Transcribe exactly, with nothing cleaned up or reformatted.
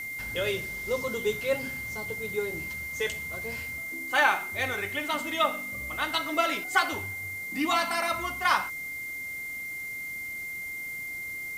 Yoi, lu kudu bikin satu video ini. Sip. Oke. Okay. Saya, Eno dari Clean Sound Studio, menantang kembali satu Diwatara Putra.